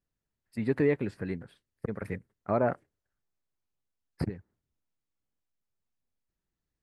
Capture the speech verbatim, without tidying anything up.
Sí, yo te diría que los felinos, cien por ciento. Ahora, sí.